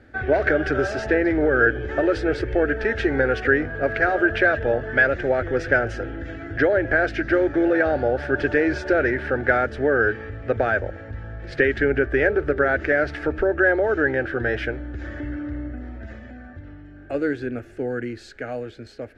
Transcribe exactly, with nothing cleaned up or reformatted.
Welcome to the Sustaining Word, a listener-supported teaching ministry of Calvary Chapel, Manitowoc, Wisconsin. Join Pastor Joe Guglielmo for today's study from God's Word, the Bible. Stay tuned at the end of the broadcast for program ordering information. Others in authority, scholars and stuff,